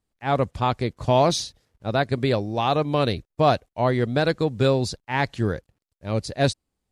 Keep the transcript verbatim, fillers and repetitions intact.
out-of-pocket costs. Now, that can be a lot of money, but are your medical bills accurate? Now, it's estimated